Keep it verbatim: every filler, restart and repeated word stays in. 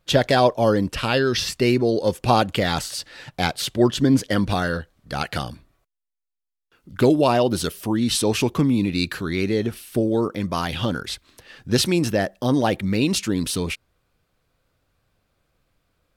Check out our entire stable of podcasts at sportsmans empire dot com. Go Wild is a free social community created for and by hunters. This means that unlike mainstream social